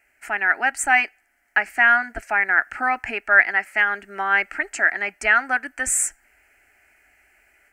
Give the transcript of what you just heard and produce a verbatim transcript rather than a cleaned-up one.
fine art website. I found the Fine Art Pearl paper, and I found my printer, and I downloaded this